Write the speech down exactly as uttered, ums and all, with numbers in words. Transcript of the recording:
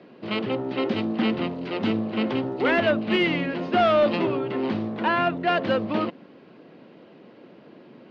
Well, it feels so good. I've got the book.